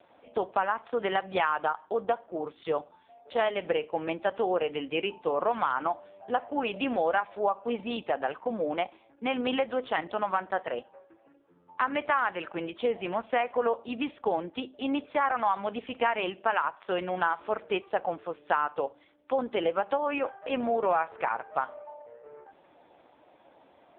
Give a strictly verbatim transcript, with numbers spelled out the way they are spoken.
Palazzo della Biada o da Curzio, celebre commentatore del diritto romano, la cui dimora fu acquisita dal comune nel milleduecentonovantatré. A metà del quindicesimo secolo i Visconti iniziarono a modificare il palazzo in una fortezza con fossato, ponte levatoio e muro a scarpa.